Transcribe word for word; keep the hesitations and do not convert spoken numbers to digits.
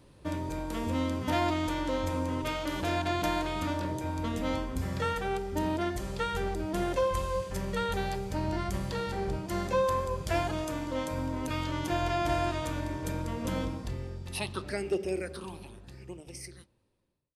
Stai toccando terra crudele, non avessi letto.